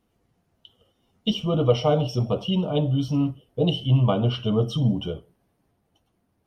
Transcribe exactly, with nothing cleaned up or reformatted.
Ich würde wahrscheinlich Sympathien einbüßen, wenn ich Ihnen meine Stimme zumute.